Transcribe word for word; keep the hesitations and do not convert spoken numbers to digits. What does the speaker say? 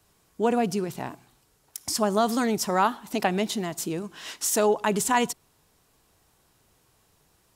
What do I do with that? So I love learning Torah. I think I mentioned that to you. So I decided to